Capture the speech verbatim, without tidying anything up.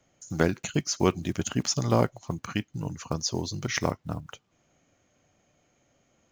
Weltkriegs wurden die Betriebsanlagen von Briten und Franzosen beschlagnahmt.